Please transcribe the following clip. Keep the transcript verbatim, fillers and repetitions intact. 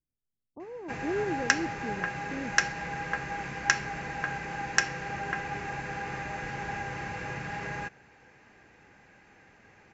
Oh, uy, buenísimo. Sí.